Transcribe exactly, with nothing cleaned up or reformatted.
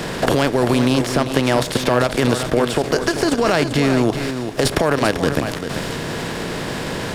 point where we need something else to start up in the sports world. This is what I do as part of my living.